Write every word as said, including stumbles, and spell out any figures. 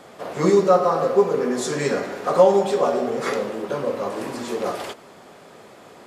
ရိုးရိုးသားသားနဲ့ပုံမှန်နဲ့ဆွေးနွေးတာအကောင်းဆုံးဖြစ်ပါလိမ့်မယ်ဆိုတော့ဒီတက်တော့ဒါကိုဦးစီးချုပ်က